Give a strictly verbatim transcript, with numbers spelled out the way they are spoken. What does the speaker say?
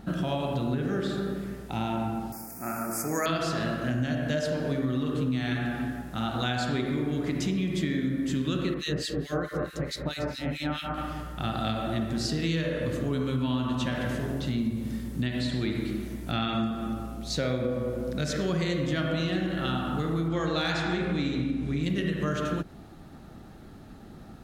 Paul delivers um, uh, for us, and, and that, that's what we were looking at uh, last week. We will continue to, to look at this work that takes place in Antioch uh, and Pisidia before we move on to chapter fourteen next week. Um, so let's go ahead and jump in. Uh, where we were last week, we, we ended at verse twenty.